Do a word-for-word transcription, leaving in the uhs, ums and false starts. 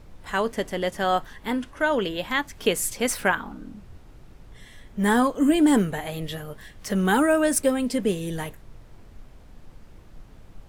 pouted a little, and Crowley had kissed his frown. "Now remember, Angel, tomorrow is going to be like